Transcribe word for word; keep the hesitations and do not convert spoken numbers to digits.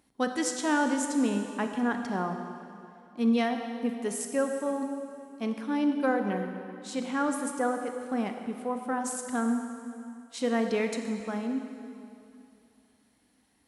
What this child is to me, I cannot tell. And yet, if the skillful and kind gardener should house this delicate plant before frosts come, should I dare to complain?